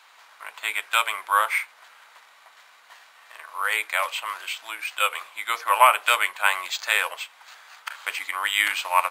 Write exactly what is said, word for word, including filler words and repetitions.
I'm going to take a dubbing brush and rake out some of this loose dubbing. You go through a lot of dubbing tying these tails, but you can reuse a lot of